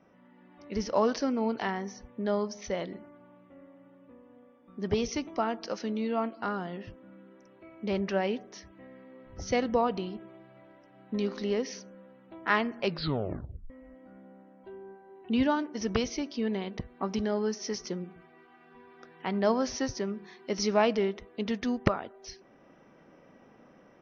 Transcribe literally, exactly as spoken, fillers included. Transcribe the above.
It is also known as nerve cell. The basic parts of a neuron are dendrites, cell body, nucleus, and axon. Neuron is a basic unit of the nervous system, and nervous system is divided into two parts.